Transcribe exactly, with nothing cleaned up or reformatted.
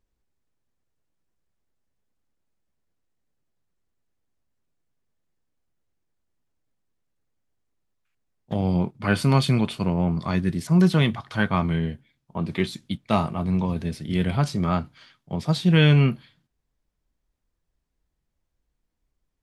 어, 말씀하신 것처럼 아이들이 상대적인 박탈감을 어, 느낄 수 있다라는 거에 대해서 이해를 하지만 어, 사실은